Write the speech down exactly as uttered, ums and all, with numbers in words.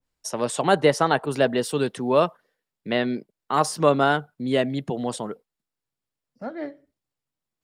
ça va sûrement descendre à cause de la blessure de Tua. Mais en ce moment, Miami, pour moi, sont là. OK.